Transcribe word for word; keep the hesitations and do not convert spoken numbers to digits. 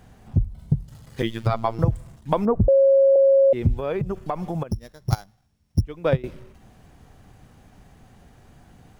Thì chúng ta bấm nút, bấm nút tìm với nút bấm của mình nha các bạn. Chuẩn bị.